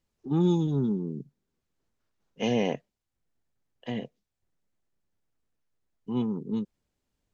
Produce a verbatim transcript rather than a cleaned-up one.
うん。ええ、ええ、うん、うん。